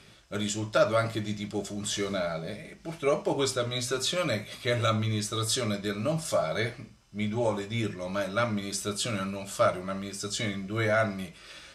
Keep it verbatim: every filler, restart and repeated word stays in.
risultato anche di tipo funzionale. E purtroppo questa amministrazione, che è l'amministrazione del non fare, mi duole dirlo, ma è l'amministrazione del non fare, un'amministrazione in due anni